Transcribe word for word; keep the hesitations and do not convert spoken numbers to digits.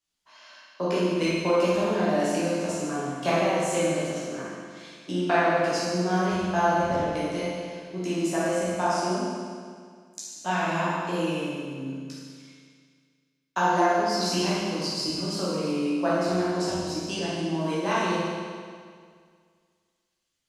Okey, ¿de por qué estamos agradecidos esta semana? ¿Qué agradecemos esta semana? Y para los que son madres y padres, de repente utilizar ese espacio para, em, hablar con sus hijas y con sus hijos sobre cuáles son las cosas positivas y modelarles